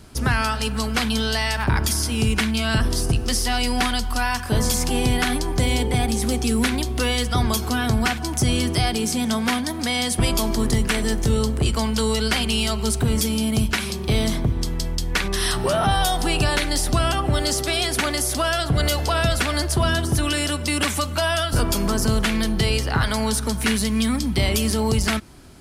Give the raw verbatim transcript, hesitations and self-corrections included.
Smile even when you laugh, I can see it in your eyes. Deep inside you wanna cry, cause you're scared I ain't there. Daddy's with you in your prayers, no more crying, wiping tears. Daddy's here, no more the mess. We gon' pull together through, we gon' do it. Lady, uncle's crazy in it, yeah. We're all we got in this world. When it spins, when it swirls, when it whirls, when it twirls. Two little beautiful girls, looking puzzled in the days. I know it's confusing you, Daddy's always on